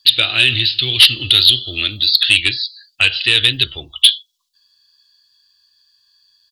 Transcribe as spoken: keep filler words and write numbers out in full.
bei allen historischen Untersuchungen des Krieges als der Wendepunkt.